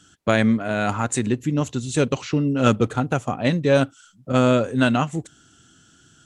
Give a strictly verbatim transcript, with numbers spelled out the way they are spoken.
beim äh, H C Litvínov. Das ist ja doch schon ein äh, bekannter Verein, der äh, in der Nachwuchs